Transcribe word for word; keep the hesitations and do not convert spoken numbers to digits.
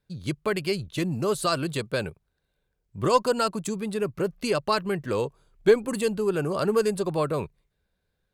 ఇప్పటికే ఎన్నోసార్లు చెప్పాను, బ్రోకర్ నాకు చూపించిన ప్రతి అపార్ట్మెంట్లో పెంపుడు జంతువులను అనుమతించకపోవటం.